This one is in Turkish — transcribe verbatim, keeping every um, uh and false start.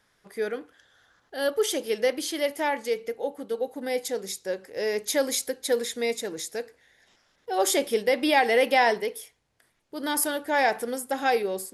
bakıyorum. Ee, bu şekilde bir şeyleri tercih ettik, okuduk, okumaya çalıştık, e, çalıştık, çalışmaya çalıştık. E, o şekilde bir yerlere geldik. Bundan sonraki hayatımız daha iyi olsun.